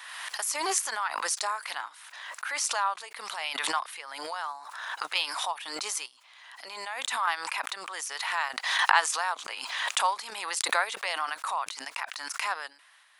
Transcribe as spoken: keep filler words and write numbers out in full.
As soon as the night was dark enough, Chris loudly complained of not feeling well, of being hot and dizzy, and in no time Captain Blizzard had, as loudly, told him he was to go to bed on a cot in the captain's cabin.